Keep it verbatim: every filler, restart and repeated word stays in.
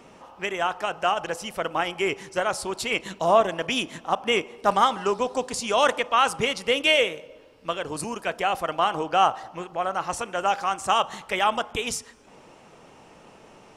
मेरे आका दाद रसी फरमाएंगे। जरा सोचें, और नबी अपने तमाम लोगों को किसी और के पास भेज देंगे, मगर हुजूर का क्या फरमान होगा। मौलाना हसन रजा खान साहब क़यामत के इस